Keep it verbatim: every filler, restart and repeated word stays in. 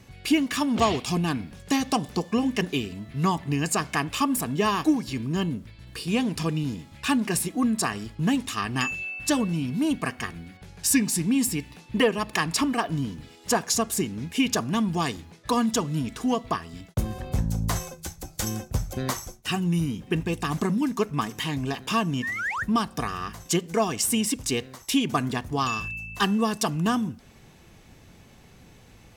เพียงคำเว้าเท่านั้นแต่ต้องตกลงกันเองนอกเหนือจากการทำสัญญากู้ยืมเงินเพียงเท่านี้ท่านก็สิอุ่นใจในฐานะเจ้าหนี้มีประกันซึ่งสิมีสิทธิ์ได้รับการชำระหนี้จากทรัพย์สินที่จำนำไว้ก่อนเจ้าหนี้ทั่วไปทั้งนี้เป็นไปตามประมวลกฎหมายแพ่งและพาณิชย์มาตราเจ็ดร้อยสี่สิบเจ็ดที่บัญญัติว่าอันว่าจำนำ